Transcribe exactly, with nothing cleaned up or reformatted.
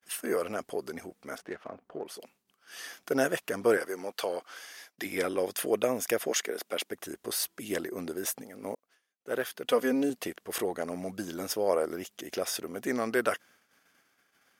så gör den här podden ihop med Stefan Paulsson. Den här veckan börjar vi med att ta del av två danska forskares perspektiv på spel i undervisningen. Och därefter tar vi en ny titt på frågan om mobilens vara eller icke i klassrummet innan det är dags.